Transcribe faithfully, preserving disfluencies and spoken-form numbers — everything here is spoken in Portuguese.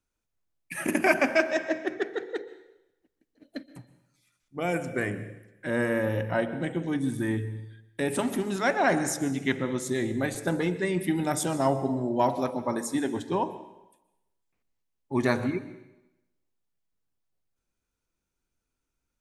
Mas, bem, é, aí como é que eu vou dizer? É, são filmes legais esses que eu indiquei para você aí, mas também tem filme nacional como O Alto da Compadecida, gostou? Ou já viu?